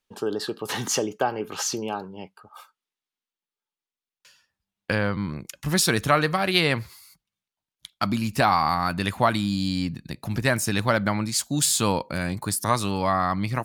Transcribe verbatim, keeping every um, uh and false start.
delle sue potenzialità nei prossimi anni, ecco. Um, professore, tra le varie abilità delle quali, competenze delle quali abbiamo discusso, eh, in questo caso a microfono